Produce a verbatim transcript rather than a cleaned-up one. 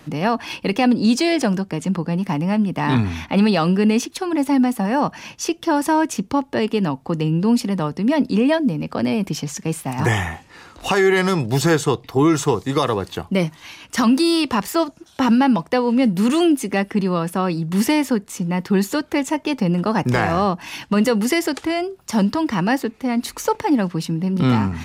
인데요. 이렇게 하면 이 주일 정도까지는 보관이 가능합니다. 음. 아니면 연근을 식초물에 삶아서요. 식혀서 지퍼백에 넣고 냉동실에 넣어두면 일 년 내내 꺼내 드실 수가 있어요. 네. 화요일에는 무쇠솥, 돌솥 이거 알아봤죠? 네. 전기 밥솥 밥만 먹다 보면 누룽지가 그리워서 이 무쇠솥이나 돌솥을 찾게 되는 것 같아요. 네. 먼저 무쇠솥은 전통 가마솥의 한 축소판이라고 보시면 됩니다. 음.